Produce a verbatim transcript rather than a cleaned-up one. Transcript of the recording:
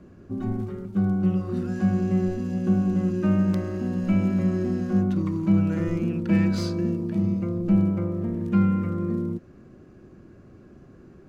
Nem percebi.